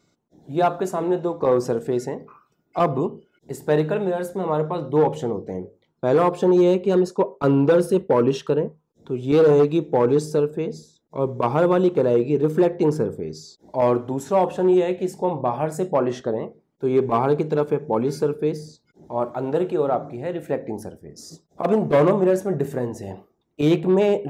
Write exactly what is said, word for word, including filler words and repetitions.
ये आपके सामने दो कर्व सरफेस हैं। अब स्फेरिकल मिरर्स में हमारे पास दो ऑप्शन होते हैं। पहला ऑप्शन ये है कि हम इसको अंदर से पॉलिश करें, तो ये रहेगी पॉलिश सरफेस, और बाहर वाली कहलाएगी रिफ्लेक्टिंग सरफेस। और दूसरा ऑप्शन ये है कि इसको हम बाहर से पॉलिश करें, तो ये बाहर की तरफ है पॉलिश सरफेस और अंदर की ओर आपकी है रिफ्लेक्टिंग सरफेस। अब इन दोनों मिरर्स में डिफरेंस है। एक में